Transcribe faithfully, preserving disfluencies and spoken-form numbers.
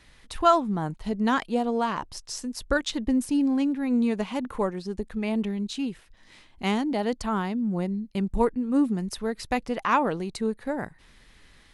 A twelvemonth had not yet elapsed since Birch had been seen lingering near the headquarters of the commander-in-chief, and at a time when important movements were expected hourly to occur.